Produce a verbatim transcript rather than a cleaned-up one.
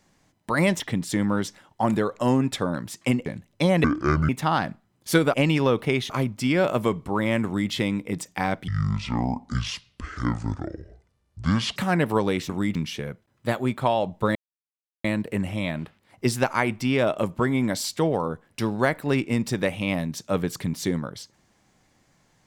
branch consumers on their own terms and, and at any time. So the any location idea of a brand reaching its app user is pivotal. This kind of relationship that we call brand in hand is the idea of bringing a store directly into the hands of its consumers.